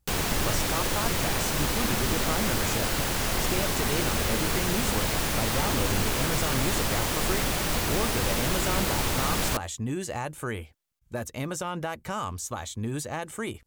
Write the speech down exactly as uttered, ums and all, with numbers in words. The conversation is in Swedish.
Plus top podcasts included with your Prime membership. Stay up to date on everything newsworthy by downloading the Amazon Music app for free or go to amazon.com slash news ad free. That's amazon.com slash news ad free